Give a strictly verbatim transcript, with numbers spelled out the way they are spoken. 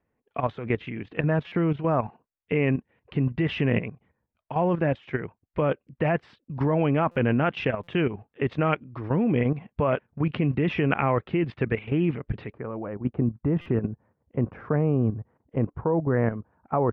also gets used, and that's true as well. And conditioning, all of that's true. But that's growing up in a nutshell, too. It's not grooming, but we condition our kids to behave a particular way. We condition and train and program our